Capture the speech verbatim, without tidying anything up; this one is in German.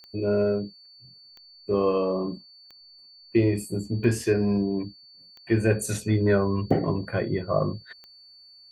ne, so wenigstens ein bisschen Gesetzeslinie um, um K I haben.